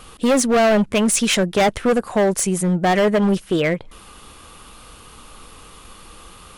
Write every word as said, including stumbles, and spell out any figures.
He is well and thinks he shall get through the cold season better than we feared.